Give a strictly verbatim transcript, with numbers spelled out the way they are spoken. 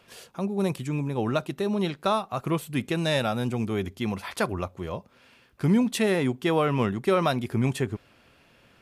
한국은행 기준금리가 올랐기 때문일까? 아, 그럴 수도 있겠네라는 정도의 느낌으로 살짝 올랐고요. 금융채 육 개월물, 육 개월 만기 금융채